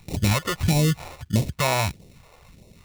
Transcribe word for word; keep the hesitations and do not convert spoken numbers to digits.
Zweiter Teil ist da